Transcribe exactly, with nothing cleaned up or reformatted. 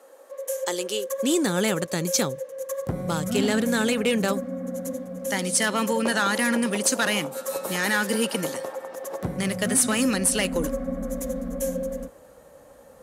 അല്ലെങ്കിൽ നീ നാളെ അവിടെ തനിച്ചാവും. ബാക്കി എല്ലാവരും നാളെ ഇവിടെ ഉണ്ടാവും. തനിച്ചാവാൻ പോകുന്നത് ആരാണെന്ന് വിളിച്ചു പറയാൻ ഞാൻ ആഗ്രഹിക്കുന്നില്ല. നിനക്കത് സ്വയം മനസ്സിലായിക്കോളും.